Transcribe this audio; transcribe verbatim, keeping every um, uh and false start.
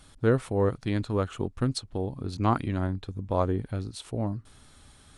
Therefore, the intellectual principle is not united to the body as its form.